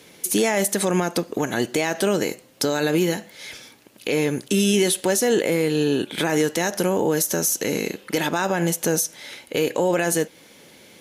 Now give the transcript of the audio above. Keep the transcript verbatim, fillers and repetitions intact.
Existía este formato, bueno, el teatro de toda la vida, eh, y después el, el radioteatro o estas, eh, grababan estas eh, obras de